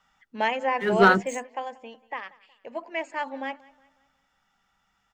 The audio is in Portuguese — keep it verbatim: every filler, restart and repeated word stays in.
Mas agora você Exato. já fala assim: "Tá, eu vou começar a arrumar"